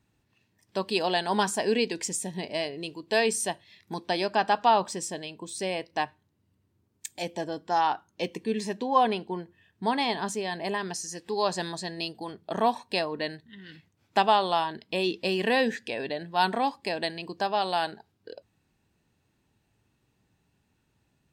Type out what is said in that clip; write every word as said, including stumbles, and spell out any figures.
Toki olen omassa yrityksessä niin kuin töissä, mutta joka tapauksessa niin kuin se, että, että, tota, että kyllä se tuo niin kuin moneen asiaan elämässä, se tuo semmoisen niin kuin rohkeuden, mm. tavallaan ei, ei röyhkeyden, vaan rohkeuden niin kuin tavallaan